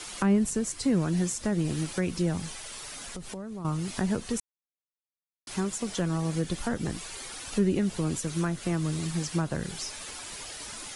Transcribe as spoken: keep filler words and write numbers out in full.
I insist too on his studying a great deal. Before long, I hope to see the Counsel General of the Department through the influence of my family and his mother's.